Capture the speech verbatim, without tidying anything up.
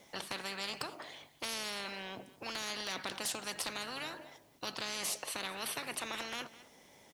el cerdo ibérico. Eh, una es la parte sur de Extremadura, otra es Zaragoza, que está más al norte,